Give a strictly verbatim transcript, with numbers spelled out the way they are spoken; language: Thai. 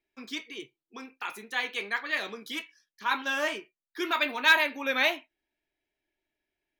มึงคิดดิมึงตัดสินใจเก่งนักไม่ใช่เหรอมึงคิดทำเลยขึ้นมาเป็นหัวหน้าแทนกูเลยไหม